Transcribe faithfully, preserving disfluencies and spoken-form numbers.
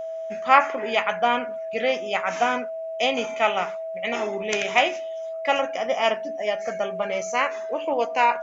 purple iyo cadaan gray iyo cadaan any color macnaha uu leeyahay colorka adi aragtid ayaad ka dalbanaysaa wuxuu wataa